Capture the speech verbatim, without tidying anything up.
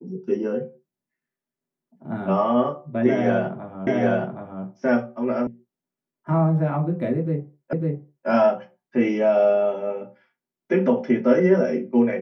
của thế giới À, đó. vậy là Thì ờ, ờ, thì ờ, ờ, sao ông nói? thôi sao ông cứ kể tiếp đi, tiếp đi. À, thì ờ, tiếp tục thì tới với lại cô này